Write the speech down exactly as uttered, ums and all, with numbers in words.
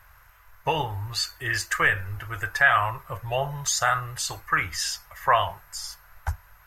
Bulmes is twinned with the town of Mons-Saint-Sulpice, France.